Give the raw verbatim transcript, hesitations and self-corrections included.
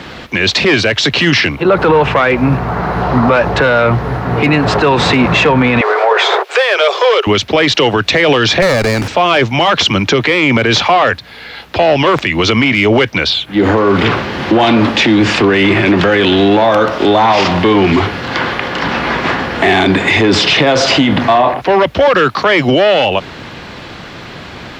Missed his execution. He looked a little frightened, but uh, he didn't still see show me any remorse. Then a hood was placed over Taylor's head, and five marksmen took aim at his heart. Paul Murphy was a media witness. You heard one, two, three, and a very lar- loud boom. And his chest heaved up. For reporter Craig Wall,